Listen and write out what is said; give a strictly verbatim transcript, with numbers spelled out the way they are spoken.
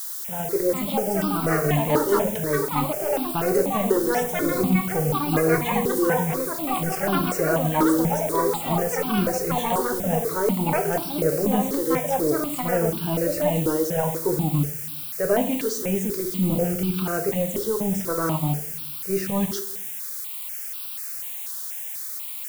aufgehoben. Dabei geht es wesentlich nur um die Frage der Sicherungsverwahrung. Die Schuld